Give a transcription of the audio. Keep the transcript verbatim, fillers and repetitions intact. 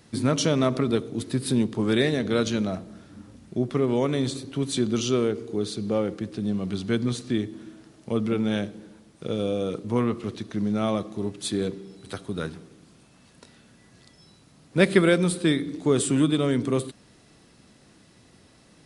Značajan napredak u sticanju poverenja građana upravo one institucije države koje se bave pitanjima bezbednosti, odbrane, borbe protiv kriminala, korupcije i tako dalje. Neke vrednosti koje su ljudi na ovim prostorima